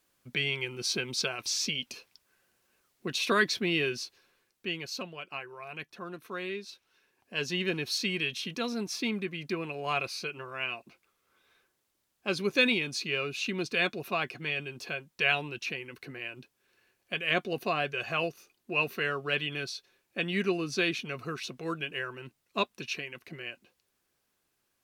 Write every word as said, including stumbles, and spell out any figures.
being in the CIMSAF seat, which strikes me as being a somewhat ironic turn of phrase, as even if seated, she doesn't seem to be doing a lot of sitting around. As with any N C Os, she must amplify command intent down the chain of command, and amplify the health, welfare, readiness, and utilization of her subordinate airmen up the chain of command.